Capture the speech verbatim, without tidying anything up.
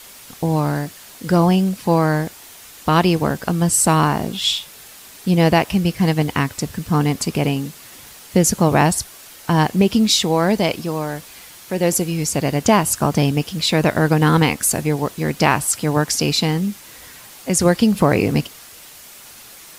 or going for body work, a massage, you know, that can be kind of an active component to getting physical rest. Uh, making sure that you're, for those of you who sit at a desk all day, making sure the ergonomics of your your desk, your workstation is working for you. Make,